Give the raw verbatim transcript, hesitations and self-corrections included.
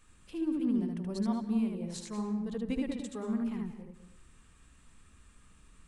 King of England was not merely a strong but a bigoted Roman Catholic.